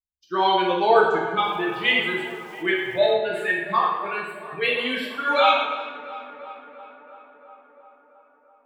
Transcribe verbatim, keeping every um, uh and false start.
Strong in the Lord to come to Jesus with boldness and confidence when you screw up.